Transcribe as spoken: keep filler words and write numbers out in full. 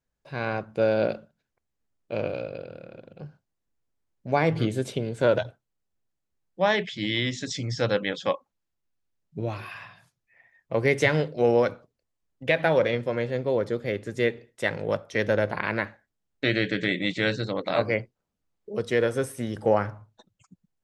它的呃外皮嗯，是青色的。外皮是青色的，没有错。哇，OK，这样我我 get 到我的 information 过后，我就可以直接讲我觉得的答案啦。对对对对，你觉得是什么答案？OK，我觉得是西瓜。